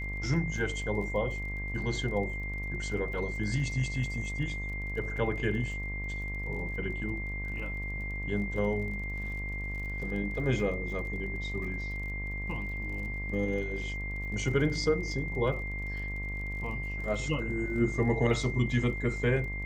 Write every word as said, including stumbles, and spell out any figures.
junto de gestos que ela faz e relacioná-los. E perceber, ok, ela fez isto, isto, isto, isto, isto, é porque ela quer isto, ou quer aquilo. Yeah. E então, também, também já, já aprendi muito sobre isso. Pronto, bom. Mas, mas super interessante, sim, claro. Pronto. Acho que foi uma conversa produtiva de café.